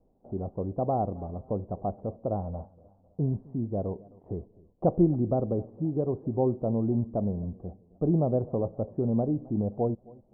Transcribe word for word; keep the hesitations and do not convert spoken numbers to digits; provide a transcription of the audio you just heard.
Sì, la solita barba, la solita faccia strana. Un sigaro c'è. Capelli, barba e sigaro si voltano lentamente, prima verso la stazione marittima e poi